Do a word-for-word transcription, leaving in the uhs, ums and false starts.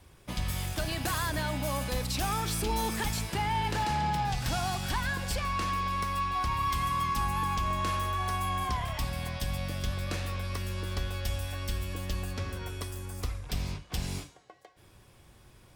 To nie banał, mogę wciąż słuchać tego. Kocham cię.